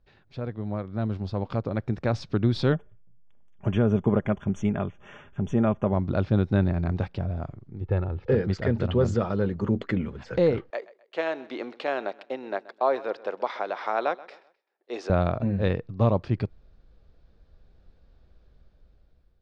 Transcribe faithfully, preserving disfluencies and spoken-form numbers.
مشارك ببرنامج مسابقات وأنا كنت كاست برودوسر، والجائزة الكبرى كانت خمسين ألف. خمسين ألف طبعا بالألفين واثنين يعني عم تحكي على مئتين ألف. إيه بس كانت تتوزع على الجروب كله بتذكر. إيه كان بإمكانك إنك ايذر تربحها لحالك إذا إيه ضرب فيك